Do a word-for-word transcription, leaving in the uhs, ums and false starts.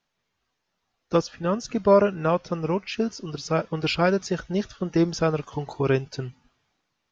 Das Finanzgebaren Nathan Rothschilds unterscheidet sich nicht von dem seiner Konkurrenten.